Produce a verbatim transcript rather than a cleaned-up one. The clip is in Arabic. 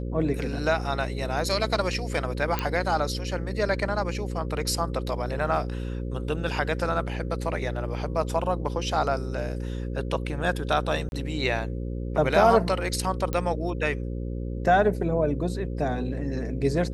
قول لي كده. لا انا يعني عايز اقول لك انا بشوف، انا بتابع حاجات على السوشيال ميديا، لكن انا بشوف هانتر اكس هانتر طبعا، لان انا من ضمن الحاجات اللي انا بحب اتفرج، يعني انا بحب اتفرج بخش على ال- التقييمات بتاعت اي ام دي بي يعني، طب فبلاقي تعرف، هانتر اكس هانتر ده موجود دايما. تعرف اللي هو الجزء بتاع ال- الجزيرة